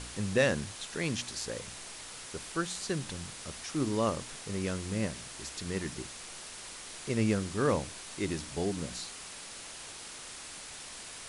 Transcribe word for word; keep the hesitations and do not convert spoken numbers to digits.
And then, strange to say, the first symptom of true love in a young man is timidity. In a young girl, it is boldness.